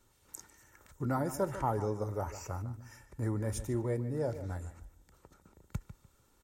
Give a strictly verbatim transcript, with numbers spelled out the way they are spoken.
Wnaeth yr haul ddod allan, neu wnest ti wenu arna i?